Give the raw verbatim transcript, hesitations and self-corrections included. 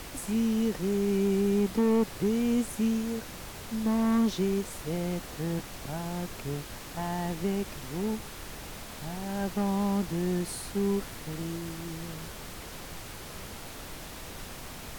Tirez de plaisir, mangez cette Pâque avec vous avant de souffrir.